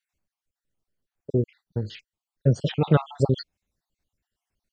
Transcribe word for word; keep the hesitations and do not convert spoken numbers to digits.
ماشي. ماشي. تنساش إن إحنا